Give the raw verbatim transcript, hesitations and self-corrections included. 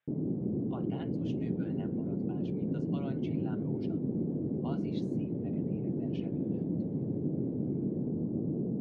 A táncos nőből nem maradt más, mint az aranycsillám rózsa, az is szép feketének verselődött.